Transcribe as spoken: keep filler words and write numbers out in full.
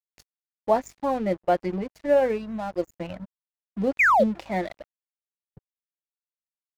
was founded by the literary magazine Books in Canada.